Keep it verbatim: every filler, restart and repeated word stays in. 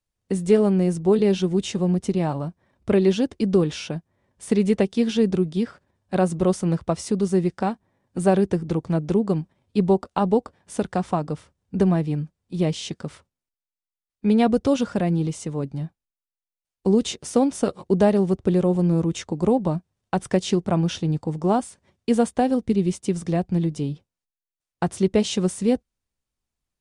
сделанный из более живучего материала, пролежит и дольше, среди таких же и других, разбросанных повсюду за века, зарытых друг над другом и бок о бок саркофагов, домовин, ящиков. Меня бы тоже хоронили сегодня. Луч солнца ударил в отполированную ручку гроба, отскочил промышленнику в глаз и заставил перевести взгляд на людей. От слепящего света